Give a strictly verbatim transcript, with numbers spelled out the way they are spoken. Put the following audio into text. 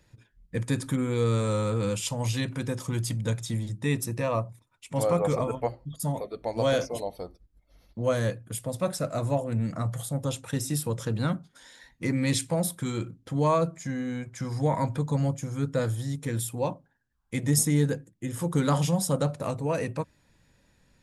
Et peut-être que euh, changer peut-être le type d'activité, et cetera. Je pense Ouais, pas genre que ça avoir un dépend. Ça pourcent- dépend de la ouais, personne en fait. ouais, je pense pas que ça, avoir une- un pourcentage précis soit très bien. Et, mais je pense que toi, tu, tu vois un peu comment tu veux ta vie qu'elle soit et d'essayer, de- il faut que l'argent s'adapte à toi et pas